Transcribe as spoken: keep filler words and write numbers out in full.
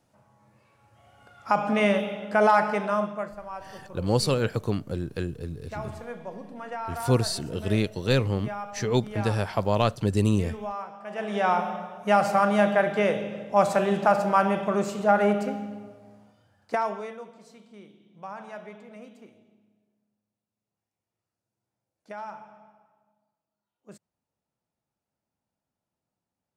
अपने कला के नाम पर समाज को لما وصل إلى الحكم الفرس الإغريق وغيرهم شعوب عندها حضارات مدنية कजलिया या सानिया करके और सलीलता समाज में परोसी जा रही थी। क्या वे लोग किसी की बहन या बेटी नहीं थी? क्या